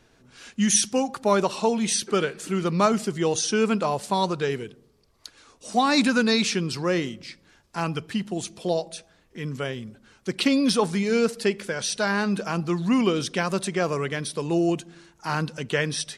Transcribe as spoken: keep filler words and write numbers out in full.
You spoke by the Holy Spirit through the mouth of your servant, our father David. Why do the nations rage and the peoples plot in vain? The kings of the earth take their stand, and the rulers gather together against the Lord and against